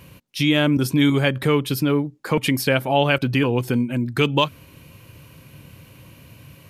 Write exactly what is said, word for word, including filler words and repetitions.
G M, this new head coach, this new coaching staff all have to deal with, and, and good luck.